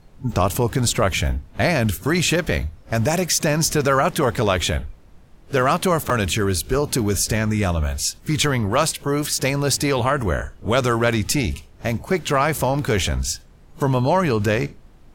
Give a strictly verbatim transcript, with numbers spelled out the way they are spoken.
thoughtful construction, and free shipping. And that extends to their outdoor collection. Their outdoor furniture is built to withstand the elements, featuring rust-proof stainless steel hardware, weather-ready teak, and quick-dry foam cushions. For Memorial Day,